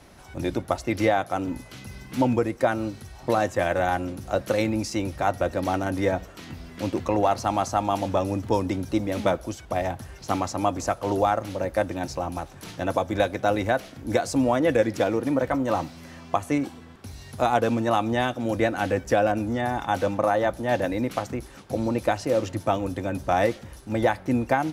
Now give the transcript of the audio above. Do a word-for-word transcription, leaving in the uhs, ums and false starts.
Untuk itu pasti dia akan memberikan pelajaran, uh, training singkat bagaimana dia untuk keluar sama-sama membangun bonding tim yang bagus supaya sama-sama bisa keluar mereka dengan selamat. Dan apabila kita lihat nggak semuanya dari jalur ini mereka menyelam. Pasti uh, ada menyelamnya, kemudian ada jalannya, ada merayapnya, dan ini pasti komunikasi harus dibangun dengan baik, meyakinkan